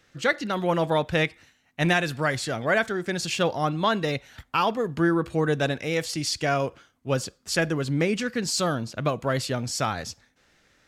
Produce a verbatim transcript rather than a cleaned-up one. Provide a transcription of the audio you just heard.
projected number one overall pick, and that is Bryce Young. Right after we finished the show on Monday, Albert Breer reported that an A F C scout was said there was major concerns about Bryce Young's size.